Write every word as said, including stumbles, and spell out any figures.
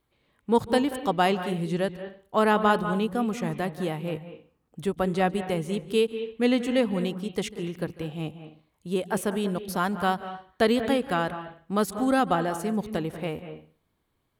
مختلف قبائل کی ہجرت اور آباد ہونے کا مشاہدہ کیا ہے جو پنجابی تہذیب کے ملے جلے ہونے کی تشکیل کرتے ہیں یہ عصبی نقصان کا طریقہ کار مذکورہ بالا سے مختلف ہے۔